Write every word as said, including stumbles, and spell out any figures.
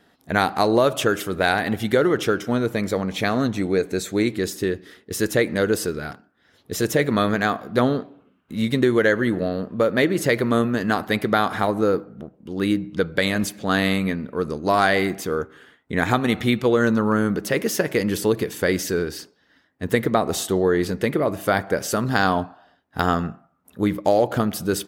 And I, I love church for that. And if you go to a church, one of the things I want to challenge you with this week is to is to take notice of that. Is to take a moment. Now, don't you can do whatever you want, but maybe take a moment and not think about how the lead the band's playing and or the lights or you know how many people are in the room. But take a second and just look at faces and think about the stories and think about the fact that somehow um, we've all come to this